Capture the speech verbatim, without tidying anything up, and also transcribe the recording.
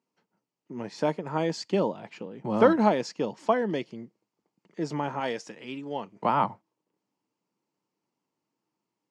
My second highest skill, actually. Wow. Third highest skill. Fire making is my highest at eighty-one. Wow.